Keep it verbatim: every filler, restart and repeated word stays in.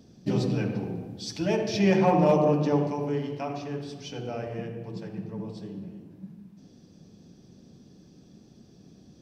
do sklepu. Sklep przyjechał na ogród działkowy i tam się sprzedaje po cenie promocyjnej.